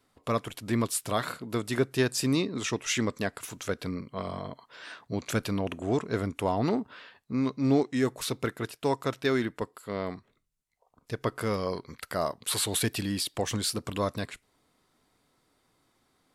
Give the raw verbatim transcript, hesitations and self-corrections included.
операторите да имат страх да вдигат тия цени, защото ще имат някакъв ответен, а, ответен отговор, евентуално, но, но и ако се прекрати този картел или пък а, те пък а, така са се усетили и почнали се да предлагат някакви